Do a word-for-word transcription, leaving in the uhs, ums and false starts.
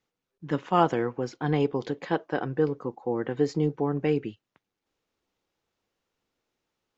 The father was unable to cut the umbilical cord of his newborn baby.